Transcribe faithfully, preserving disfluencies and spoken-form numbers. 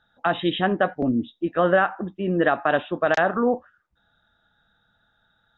a seixanta punts i caldrà obtindre per a superar-lo